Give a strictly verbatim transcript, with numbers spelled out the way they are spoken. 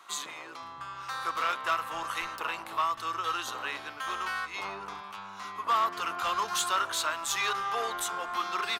Ziel, gebruik daarvoor geen drinkwater, er is regen genoeg hier. Water kan ook sterk zijn, zie een boot op een rivier.